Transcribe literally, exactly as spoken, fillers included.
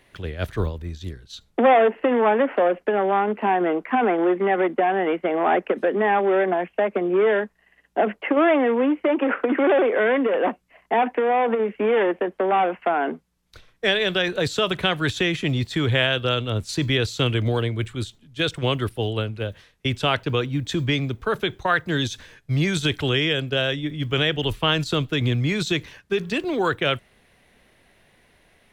after all these years? Well, it's been wonderful. It's been a long time in coming. We've never done anything like it, but now we're in our second year of touring, and we think we really earned it. After all these years, it's a lot of fun. And, and I, I saw the conversation you two had on uh, C B S Sunday Morning, which was just wonderful. And uh, he talked about you two being the perfect partners musically, and uh, you, you've been able to find something in music that didn't work out